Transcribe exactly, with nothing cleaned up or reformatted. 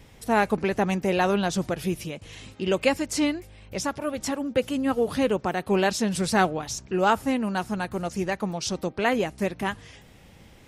Está completamente helado en la superficie y lo que hace Chen es aprovechar un pequeño agujero para colarse en sus aguas. Lo hace en una zona conocida como Sotoplaya, cerca